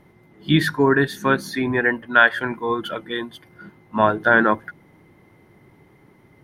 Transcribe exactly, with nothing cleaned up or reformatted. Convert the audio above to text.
He scored his first senior international goals against Malta in October.